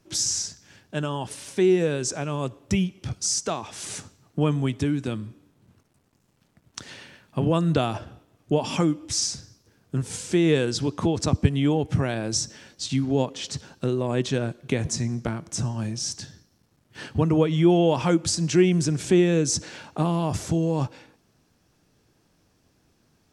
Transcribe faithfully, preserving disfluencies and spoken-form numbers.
and our fears and our deep stuff when we do them. I wonder what hopes and fears were caught up in your prayers as you watched Elijah getting baptized. I wonder what your hopes and dreams and fears are for